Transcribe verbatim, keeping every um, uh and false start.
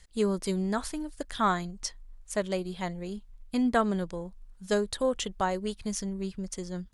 "You will do nothing of the kind," said Lady Henry, indomitable, though tortured by weakness and rheumatism.